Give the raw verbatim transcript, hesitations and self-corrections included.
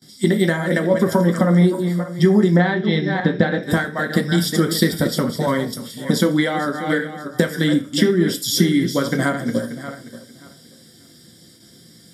In, in, a, in a well-performing economy, you would imagine that that entire market needs to exist at some point. And so we are we're definitely curious to see what's going to happen there.